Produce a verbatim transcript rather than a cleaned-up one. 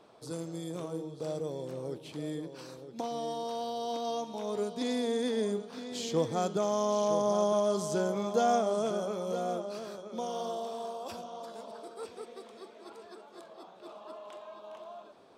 میایم برا کی ما مردیم شهدا زنده ما